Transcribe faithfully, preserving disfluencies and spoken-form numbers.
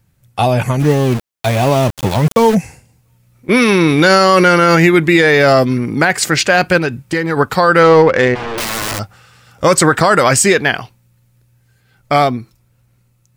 Alejandro Ayala Polanco? Mm, no, no, no. He would be a um, Max Verstappen, a Daniel Ricciardo, a uh, oh, it's a Ricciardo. I see it now. Um,